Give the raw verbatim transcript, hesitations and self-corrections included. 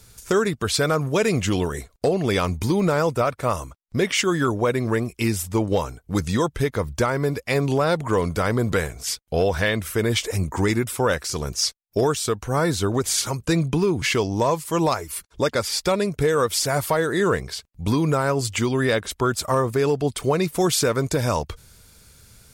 thirty percent on wedding jewelry, only on Blue Nile dot com. Make sure your wedding ring is the one with your pick of diamond and lab-grown diamond bands, all hand-finished and graded for excellence. Or surprise her with something blue she'll love for life, like a stunning pair of sapphire earrings. Blue Nile's jewelry experts are available twenty-four seven to help.